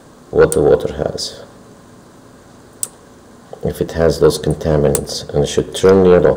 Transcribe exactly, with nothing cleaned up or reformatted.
what the water has. If it has those contaminants, and it should turn yellow.